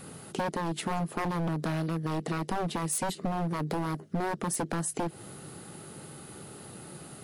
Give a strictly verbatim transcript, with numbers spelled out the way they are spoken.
Kita I quajmë fola modale dhe I trajtojmë gjërësisht mirë dhe duhet mirë po sipas tij.